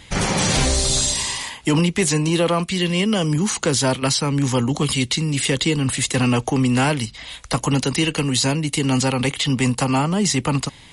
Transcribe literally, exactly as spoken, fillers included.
Eo amin'ny pejany raharaham-pirenena miofoka zary lasa miova loko ankehitriny ny fiatrehanany ny fifidianana kominaly. Takona tanteraka noho izany ny tena anjara andraikitry ny ben'ny tanàna izay mpanata